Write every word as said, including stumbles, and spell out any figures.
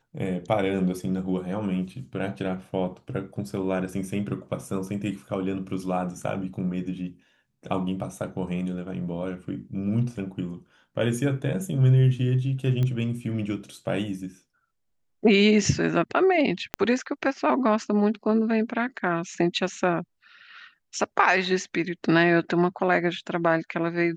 é, parando assim na rua realmente pra tirar foto, pra, com o celular assim sem preocupação, sem ter que ficar olhando pros lados, sabe? Com medo de alguém passar correndo e levar embora. Foi muito tranquilo. Parecia até assim uma energia de que a gente vê em filme de outros países. Isso, exatamente. Por isso que o pessoal gosta muito quando vem para cá, sente essa, essa paz de espírito, né? Eu tenho uma colega de trabalho que ela veio